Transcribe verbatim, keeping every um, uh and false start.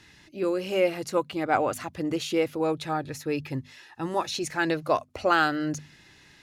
You'll hear her talking about what's happened this year for World Childless Week and, and what she's kind of got planned.